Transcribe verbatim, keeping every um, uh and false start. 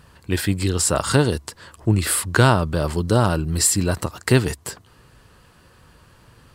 לפי גרסה אחרת, הוא נפגע בעבודה על מסילת הרכבת.